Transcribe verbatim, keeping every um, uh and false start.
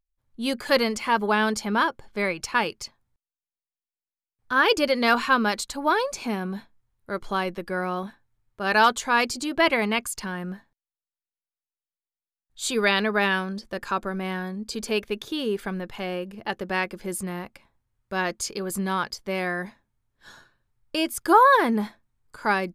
You couldn't have wound him up very tight. I didn't know how much to wind him, replied the girl, but I'll try to do better next time. She ran around the copper man to take the key from the peg at the back of his neck, but it was not there. It's gone, cried